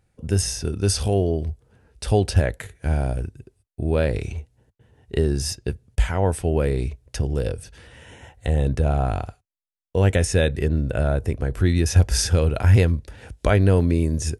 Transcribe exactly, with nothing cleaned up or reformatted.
this uh, this whole Toltec uh, way is a powerful way to live. And uh, like I said in, uh, I think, my previous episode, I am by no means